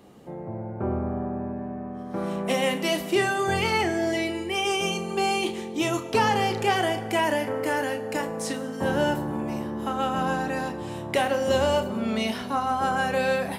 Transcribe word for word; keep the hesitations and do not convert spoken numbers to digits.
And if you really need me, you gotta, gotta, gotta, gotta, got to love me harder. Gotta love me harder.